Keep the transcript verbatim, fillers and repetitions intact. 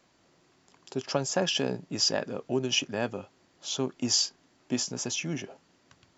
the transaction is at a ownership level so it's business as usual